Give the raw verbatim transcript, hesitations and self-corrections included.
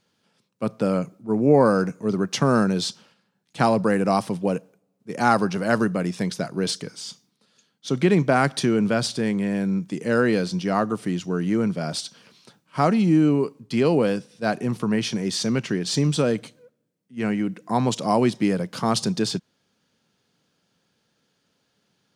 But the reward or the return is calibrated off of what the average of everybody thinks that risk is. So getting back to investing in the areas and geographies where you invest, how do you deal with that information asymmetry? It seems like, you know, you'd almost always be at a constant disadvantage.